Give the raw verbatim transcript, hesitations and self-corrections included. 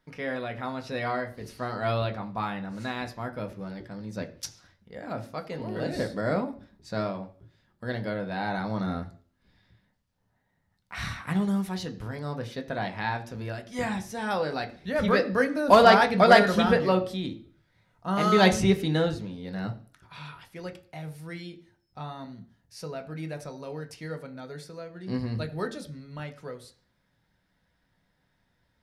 don't care like how much they are. If it's front row, like I'm buying. I'm gonna ask Marco if he wanted to come, and he's like, yeah, fucking lit it, bro. So we're gonna go to that. I wanna. I don't know if I should bring all the shit that I have to be like, yeah, salad, like yeah, keep bring, it, bring the or like or like keep it low key, um, and be like, see if he knows me, you know. I feel like every um, celebrity that's a lower tier of another celebrity, mm-hmm. like we're just micros.